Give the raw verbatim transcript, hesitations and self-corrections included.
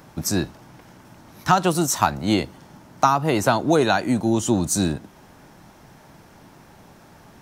数字，它就是产业搭配上未来预估数字，